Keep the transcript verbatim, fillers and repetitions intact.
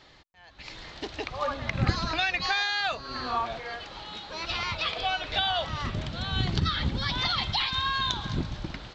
Come on, Nicole! Come on, Nicole!